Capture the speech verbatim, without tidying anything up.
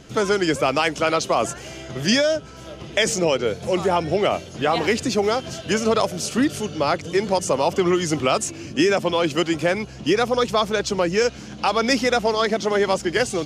Persönliches da. Nein, kleiner Spaß. Wir essen heute und wir haben Hunger. Wir haben ja. richtig Hunger. Wir sind heute auf dem Streetfood-Markt in Potsdam, auf dem Luisenplatz. Jeder von euch wird ihn kennen. Jeder von euch war vielleicht schon mal hier, aber nicht jeder von euch hat schon mal hier was gegessen.